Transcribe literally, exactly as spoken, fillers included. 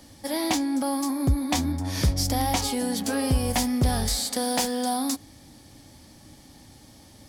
Statues breathing dust alone.